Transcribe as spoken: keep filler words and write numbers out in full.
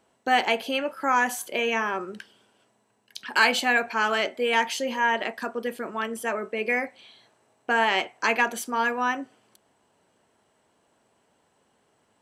but I came across a um, eyeshadow palette. They actually had a couple different ones that were bigger, but I got the smaller one.